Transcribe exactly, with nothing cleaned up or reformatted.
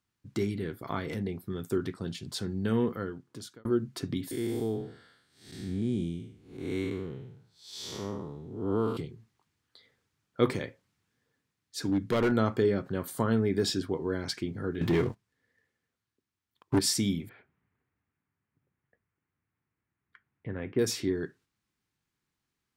dative I ending from the third declension. So no, or discovered to be working. Okay, so we butter nappe up. Now finally, this is what we're asking her to do. Receive. And I guess here,